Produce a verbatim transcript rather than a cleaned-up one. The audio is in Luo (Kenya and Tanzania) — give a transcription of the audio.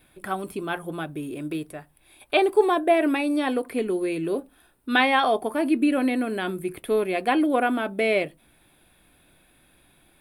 kaunti mar Homa Bay e Mbita. En kuma ber ma inyalo kelo welo maya oko ka gibiro neno nam Victoria galuora maber.